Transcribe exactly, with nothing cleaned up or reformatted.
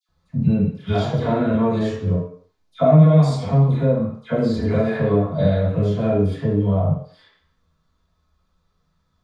إمم، لا فعلًا اللي هو دي حلوة. فأنا بقى مع الصحاب وكده بتعمل ذكريات حلوة، آآ كنا بنشغّل الفيلم